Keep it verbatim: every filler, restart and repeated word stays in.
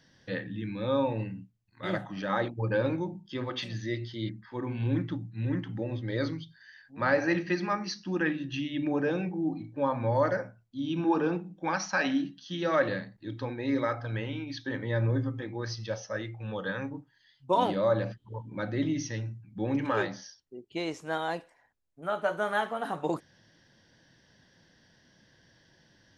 é, limão, Hum, maracujá e morango, que eu vou te hum, dizer que foram muito, muito bons mesmos. hum. Mas ele fez uma mistura ali de morango e com amora e morango com açaí, que olha, eu tomei lá também, experi- minha noiva pegou esse de açaí com morango e Bom, olha, ficou uma delícia, hein? Bom que demais. isso, que isso, não, ai, não, tá dando água na boca.